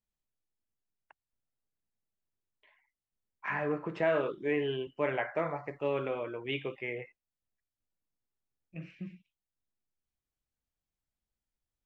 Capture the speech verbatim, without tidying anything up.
Algo he escuchado del, por el actor, más que todo lo, lo ubico que...